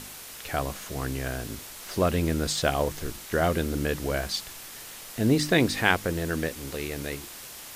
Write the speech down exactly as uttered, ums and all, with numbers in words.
California and flooding in the south or drought in the Midwest. And these things happen intermittently, and they